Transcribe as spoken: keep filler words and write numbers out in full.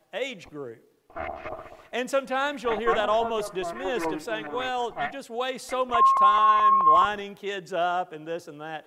age group. And sometimes you'll hear that almost dismissed of saying, well, you just waste so much time lining kids up and this and that.